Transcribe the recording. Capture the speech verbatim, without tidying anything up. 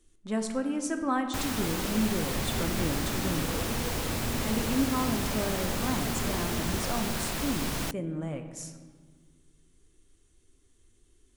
just what he is obliged to do indoors from room to room, and he involuntarily glanced down at his own extremely thin legs.